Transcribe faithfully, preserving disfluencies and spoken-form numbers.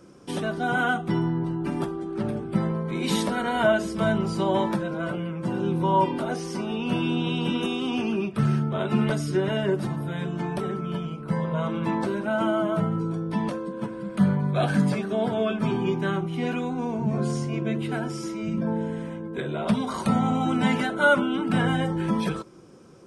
شغب بیشتر از من ظاهراً دل واپسی، من مثل تو ول نمی کنم برم، وقتی قول میدم یه روزی به کسی دلم خونه امنه.